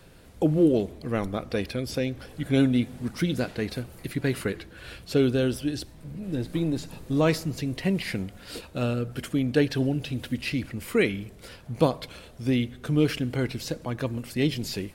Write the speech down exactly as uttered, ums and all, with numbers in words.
a wall around that data and saying you can only retrieve that data if you pay for it. So there's this, there's been this licensing tension uh, between data wanting to be cheap and free, but the commercial imperative set by government for the agency